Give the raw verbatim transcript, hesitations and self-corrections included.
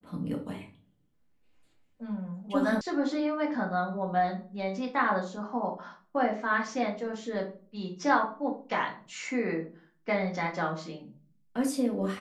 朋友哎。嗯，我的是不是因为可能我们年纪大了之后，会发现就是比较不敢去跟人家交心？而且我还